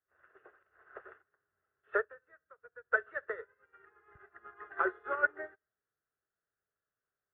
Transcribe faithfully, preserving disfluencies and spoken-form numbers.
setecientos setenta y siete. Al son